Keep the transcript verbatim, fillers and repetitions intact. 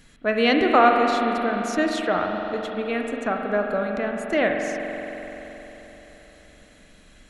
By the end of August, she was grown so strong that she began to talk about going downstairs.